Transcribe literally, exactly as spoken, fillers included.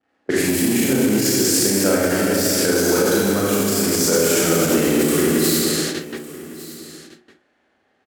The confusion of these distinct ideas has led to much misconception of the